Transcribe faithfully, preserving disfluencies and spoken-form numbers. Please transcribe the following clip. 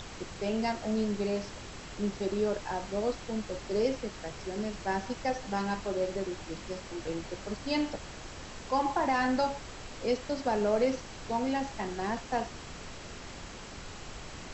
que tengan un ingreso inferior a dos punto trece fracciones básicas van a poder deducirse hasta un veinte por ciento. Comparando estos valores con las canastas